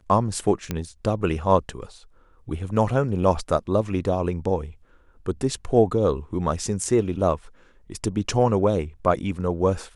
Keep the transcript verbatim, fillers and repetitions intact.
Our misfortune is doubly hard to us. We have not only lost that lovely darling boy, but this poor girl, whom I sincerely love, is to be torn away by even a worse